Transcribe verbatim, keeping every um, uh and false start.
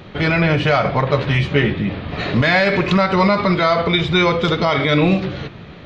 ਇਹਨਾਂ ਨੇ ਹੁਸ਼ਿਆਰਪੁਰ ਤਫਤੀਸ਼ ਭੇਜਤੀ। ਮੈਂ ਇਹ ਪੁੱਛਣਾ ਚਾਹੁੰਦਾ ਪੰਜਾਬ ਪੁਲਿਸ ਦੇ ਉੱਚ ਅਧਿਕਾਰੀਆਂ ਨੂੰ